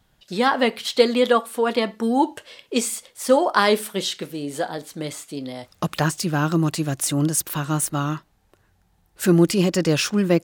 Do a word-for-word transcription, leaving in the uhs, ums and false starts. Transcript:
Ja, aber stell dir doch vor, der Bub ist so eifrig gewesen als Messdiener. Ob das die wahre Motivation des Pfarrers war? Für Mutti hätte der Schulweg